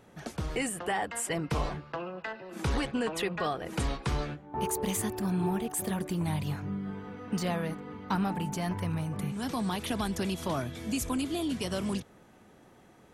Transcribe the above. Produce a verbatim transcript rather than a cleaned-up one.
is that simple. With NutriBullet. Expresa tu amor extraordinario. Jared ama brillantemente. Nuevo Microban veinticuatro. Disponible en limpiador multi...